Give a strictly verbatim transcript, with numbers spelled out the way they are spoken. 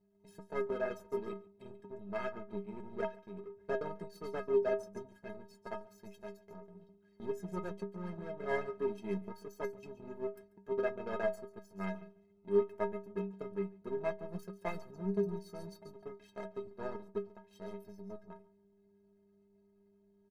Saberá escolher entre o mago, guerreiro e arqueiro. Cada um tem suas habilidades bem diferentes para você estar explorando. E esse jogo é tipo um M M O R P G, você sobe de nível e poderá melhorar seu personagem e o equipamento dele também. Pelo mapa você faz muitas missões como conquistar territórios, derrotar chefes e muito mais.